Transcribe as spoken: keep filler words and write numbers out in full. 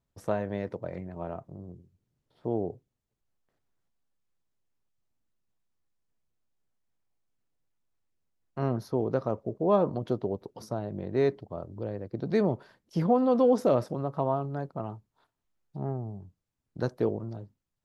抑えめとかやりながら。うん。そう。うん、そう。だからここはもうちょっとおと抑えめでとかぐらいだけど、でも基本の動作はそんな変わらないかな。うん。だって同じ。